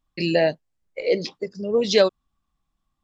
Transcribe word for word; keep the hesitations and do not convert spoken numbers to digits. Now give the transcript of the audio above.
ال- التكنولوجيا